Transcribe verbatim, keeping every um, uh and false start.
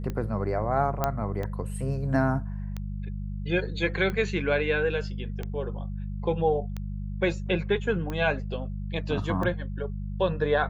que pues no habría barra, no habría cocina. Yo, yo creo que sí lo haría de la siguiente forma. Como, pues el techo es muy alto, entonces Ajá. yo, por ejemplo, pondría